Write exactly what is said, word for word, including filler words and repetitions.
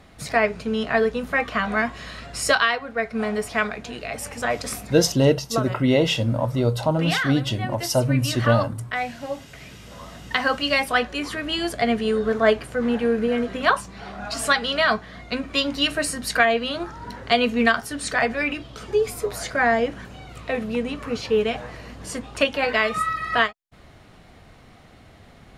subscribe to me are looking for a camera, so I would recommend this camera to you guys because I just This led to the it. creation of the autonomous yeah, region of Southern Sudan. Helped. I hope I hope you guys like these reviews, and if you would like for me to review anything else, just let me know. And thank you for subscribing, and if you're not subscribed already, please subscribe. I would really appreciate it. So take care, guys. Bye.